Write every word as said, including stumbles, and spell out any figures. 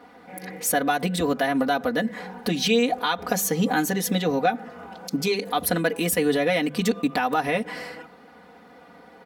सर्वाधिक जो होता है मृदा अपरदन, तो ये आपका सही आंसर इसमें जो होगा ये ऑप्शन नंबर ए सही हो जाएगा, यानी कि जो इटावा है